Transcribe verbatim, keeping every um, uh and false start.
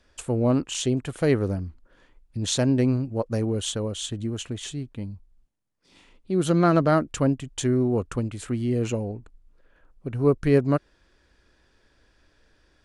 for once seemed to favour them in sending what they were so assiduously seeking. He was a man about twenty-two or twenty-three years old, but who appeared much